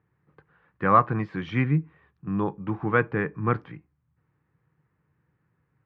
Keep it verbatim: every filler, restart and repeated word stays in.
Телата ни са живи, но духовете мъртви.